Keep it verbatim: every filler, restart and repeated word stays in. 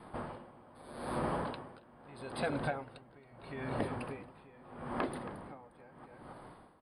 These are ten pound from B and Q, from B and Q.